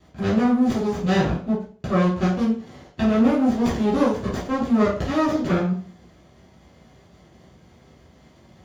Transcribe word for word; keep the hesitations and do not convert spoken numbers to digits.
And I know whose it is now. Oh, poor old puppy. And I know whose whiskey it is, but still you are pale as a drum.